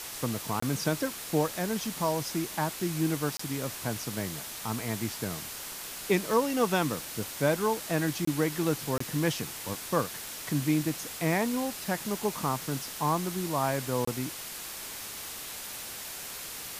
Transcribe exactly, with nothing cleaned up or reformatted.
From the Kleinman Center for Energy Policy at the University of Pennsylvania, I'm Andy Stone. In early November, the Federal Energy Regulatory Commission, or FERC, convened its annual technical conference on the reliability